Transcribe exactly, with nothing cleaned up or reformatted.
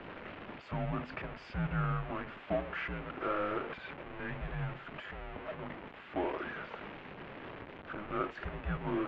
So let's consider my function at negative two point five. And that's going to give us